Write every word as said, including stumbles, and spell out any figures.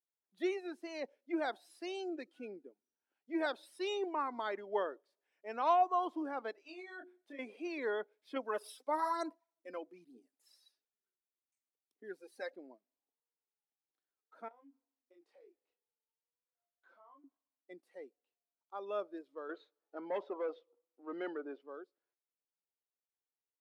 Jesus said, you have seen the kingdom. You have seen my mighty works. And all those who have an ear to hear should respond in obedience. Here's the second one. Come and take. Come and take. I love this verse, and most of us remember this verse.